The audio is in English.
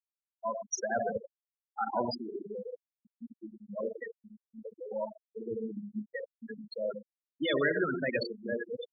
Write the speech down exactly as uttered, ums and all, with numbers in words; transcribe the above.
on the Sabbath, I obviously know it. Yeah, wherever you want to take us with this.